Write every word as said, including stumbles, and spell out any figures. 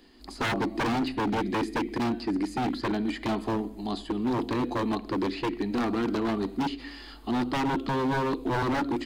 sabit direnç ve bir destek trend çizgisi yükselen üçgen formasyonunu ortaya koymaktadır şeklinde haber devam etmiş. Anahtar noktaları olarak